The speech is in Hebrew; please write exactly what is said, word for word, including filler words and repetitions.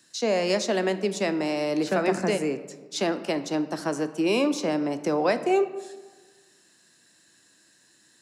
שיש אלמנטים שהם לפעמים... של תחזית. שהם, כן, שהם תחזתיים, שהם תיאורטיים,